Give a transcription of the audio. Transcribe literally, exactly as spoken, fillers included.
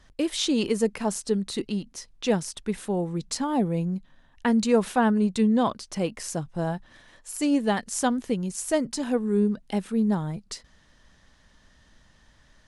If she is accustomed to eat just before retiring, and your family do not take supper, see that something is sent to her room every night.